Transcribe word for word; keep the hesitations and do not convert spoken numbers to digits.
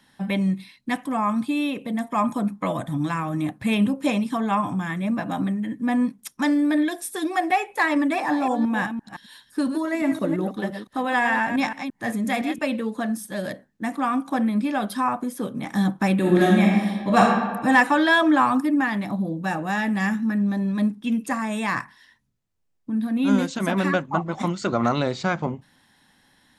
เป็นนักร้องที่เป็นนักร้องคนโปรดของเราเนี่ยเพลงทุกเพลงที่เขาร้องออกมาเนี่ยแบบว่ามันมันมันมันลึกซึ้งมันได้ใจมันได้อารมณ์อ่ะคือพูดแล้วยังขนลุกเลยพอเวลาเนี่ยไอ้ตัดสินใจที่ไปดูคอนเสิร์ตนักร้องคนหนึ่งที่เราชอบที่สุดเนี่ยเออไปดูแล้วเนี่ยแบบเวลาเขาเริ่มร้องขึ้นมาเนี่ยโอ้โหแบบว่านะมันมันมันกินใจอ่ะคุณโทนี่เออนึกใช่ไหมมันสภาพออกไหม เป็นมันเป็นความรู้สึกแบบนั้นเลยใช่ผม